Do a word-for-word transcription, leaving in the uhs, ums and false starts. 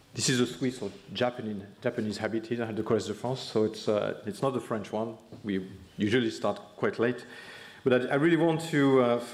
This is a Swiss or Japanese Japanese habit here at the Collège de France, so it's uh, it's not the French one. We usually start quite late, but I, I really want to. Uh,